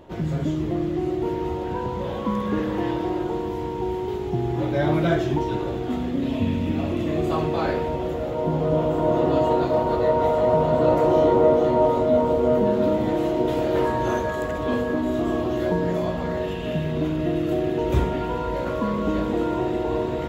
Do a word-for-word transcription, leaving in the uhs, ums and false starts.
等下会带裙子的，天上拜。